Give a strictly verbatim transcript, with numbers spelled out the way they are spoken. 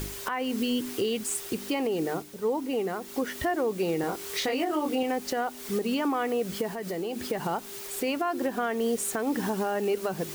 I we adds इत्यनेन रोगेण कुष्ठरोगेण क्षयरोगेण च म्रियमाणेभ्यः जनेभ्यः सेवागृहाणि सङ्घः निर्वहति।